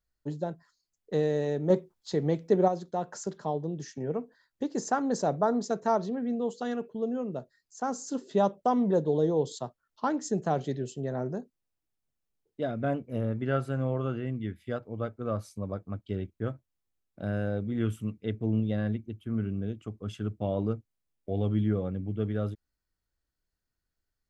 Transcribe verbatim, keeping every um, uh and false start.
O yüzden e, Mac, şey, Mac'te birazcık daha kısır kaldığını düşünüyorum. Peki sen mesela, ben mesela tercihimi Windows'tan yana kullanıyorum da sen sırf fiyattan bile dolayı olsa hangisini tercih ediyorsun genelde? Ya ben e, biraz hani orada dediğim gibi fiyat odaklı da aslında bakmak gerekiyor. E, biliyorsun Apple'ın genellikle tüm ürünleri çok aşırı pahalı olabiliyor. Hani bu da biraz